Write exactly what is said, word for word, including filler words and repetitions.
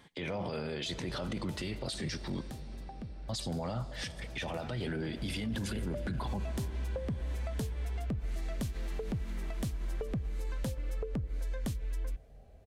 Et genre, euh, j'étais grave dégoûté parce que du coup, à ce moment-là, genre là-bas, il y a le, ils viennent d'ouvrir le plus grand.